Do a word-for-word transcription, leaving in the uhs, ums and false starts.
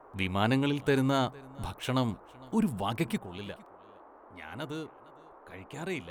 വിമാനങ്ങളിൽ തരുന്ന ഭക്ഷണം ഒരു വകയ്ക്ക് കൊള്ളില്ല, ഞാനത് കഴിക്കാറേയില്ല.